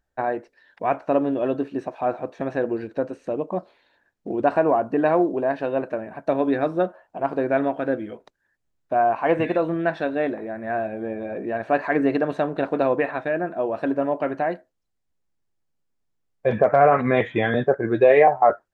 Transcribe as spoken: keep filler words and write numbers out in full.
عادي. وقعدت طلب منه، قال له ضيف لي صفحه تحط فيها مثلا البروجكتات السابقه، ودخل وعدلها ولقاها شغاله تمام. حتى وهو بيهزر، انا هاخد يا جدعان الموقع ده بيعه. فحاجه زي كده اظن انها شغاله يعني. يعني فاك حاجه زي كده مثلا ممكن اخدها وابيعها فعلا، او اخلي ده الموقع بتاعي. انت فعلا ماشي، يعني انت في البدايه